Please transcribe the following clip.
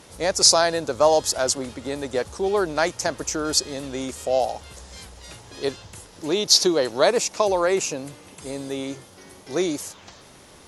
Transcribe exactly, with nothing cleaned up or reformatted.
Anthocyanin develops as we begin to get cooler night temperatures in the fall. It leads to a reddish coloration in the leaf